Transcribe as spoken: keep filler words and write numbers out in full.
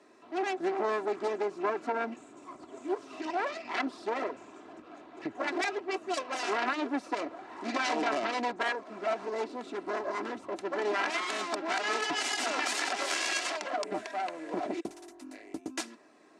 before we give this vote to them? You sure? I'm sure. one hundred percent, right? one hundred percent. You guys oh, got any vote. Congratulations, you're boat owners. It's a pretty awesome game for